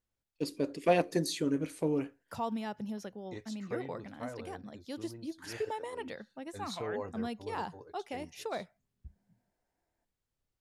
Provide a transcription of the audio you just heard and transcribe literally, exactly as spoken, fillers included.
Aspetto, fai attenzione per favore. Called me up and he was like, well, it's I mean, you're organized again. Like, you'll just, you just be my manager. Like, it's not so hard. I'm like, yeah, okay, sure.